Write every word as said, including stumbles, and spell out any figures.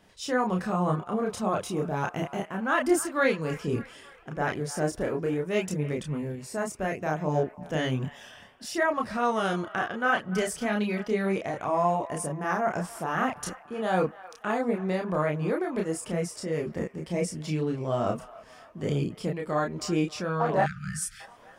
Cheryl McCollum, I want to talk to you about, and, and I'm not disagreeing with you, about your suspect will be your victim, your victim will be your suspect, that whole thing. Cheryl McCollum, I'm not discounting your theory at all. As a matter of fact, you know, I remember, and you remember this case too, the, the case of Julie Love, the kindergarten teacher. Oh, that was